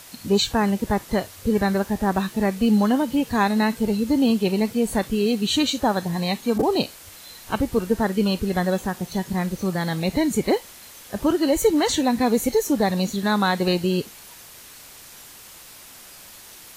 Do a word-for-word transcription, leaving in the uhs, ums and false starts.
දේශපාලනික පැත්ත පිළිබඳව කතා බහ කරද්දී මොන වගේ කාරණා කෙරෙහිද මේ ගෙවිලා ගිය සතියේ විශේෂිත අවධානයක් යොමු වුණේ? අපි පුරුදු පරිදි මේ පිළිබඳව සාකච්ඡා කරන්න සූදානම් මෙතෙන් සිට පුරුදු ලෙසින්ම ශ්‍රී ලංකාවේ සිට සූදානම් සිටින මාධ්‍යවේදී